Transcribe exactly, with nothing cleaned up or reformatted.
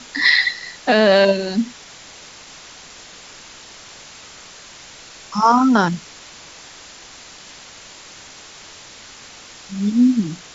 เอออ๋ออืม